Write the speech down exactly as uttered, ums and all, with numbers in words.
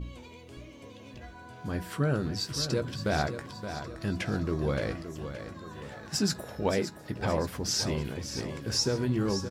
My friends stepped back and turned away. This is quite a powerful scene, I think. A seven-year-old